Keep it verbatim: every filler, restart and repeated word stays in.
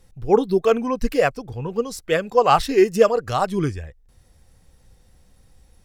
বড় দোকানগুলো থেকে এত ঘন ঘন স্প্যাম কল আসে যে আমার গা জ্বলে যায়।